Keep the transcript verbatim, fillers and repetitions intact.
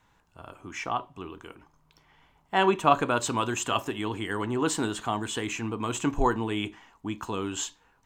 uh, who shot Blue Lagoon. And we talk about some other stuff that you'll hear when you listen to this conversation, but most importantly, we close